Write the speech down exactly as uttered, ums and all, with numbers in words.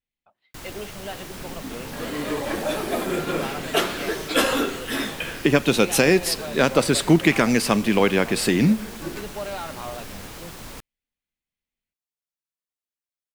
Ich habe das erzählt, ja, dass es gut gegangen ist, haben die Leute ja gesehen.